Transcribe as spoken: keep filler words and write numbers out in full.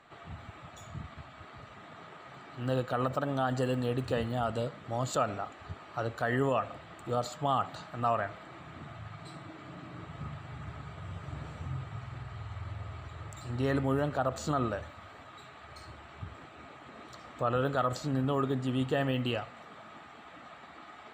ഇന്ന് കള്ളത്തരം കാണിച്ചത് നേടിക്കഴിഞ്ഞാൽ അത് മോശമല്ല, അത് കഴിവാണ്. യു ആർ സ്മാർട്ട് എന്നാ പറയണം. ഇന്ത്യയിൽ മുഴുവൻ കറപ്ഷനല്ലേ, പലരും കറപ്ഷൻ നിന്ന് കൊടുക്കും ജീവിക്കാൻ വേണ്ടിയാണ്.